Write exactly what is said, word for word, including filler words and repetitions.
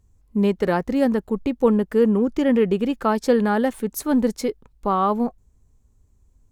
நேத்து ராத்திரி அந்த குட்டிப் பொண்ணுக்கு நூத்தி ரெண்டு டிகிரி காய்ச்சல்னால ஃபிட்ஸ் வந்துருச்சு, பாவம்.